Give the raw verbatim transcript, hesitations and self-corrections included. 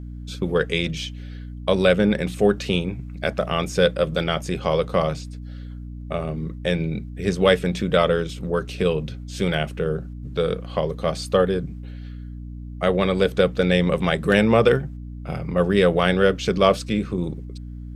who were age eleven and fourteen at the onset of the Nazi Holocaust. Um, and his wife and two daughters were killed soon after the Holocaust started. I want to lift up the name of my grandmother, uh, Maria Weinreb Szydlowski, who